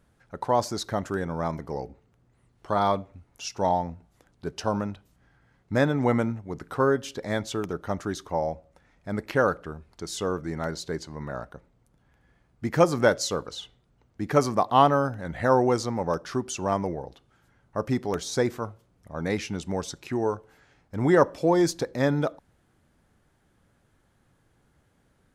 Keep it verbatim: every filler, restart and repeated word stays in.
across this country and around the globe. Proud, strong, determined, men and women with the courage to answer their country's call and the character to serve the United States of America. Because of that service, because of the honor and heroism of our troops around the world, our people are safer, our nation is more secure, and we are poised to end